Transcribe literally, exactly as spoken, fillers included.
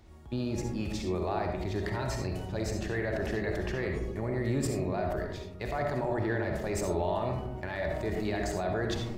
Bees eat you alive because you're constantly placing trade after trade after trade. And when you're using leverage, if I come over here and I place a long and I have fifty X leverage,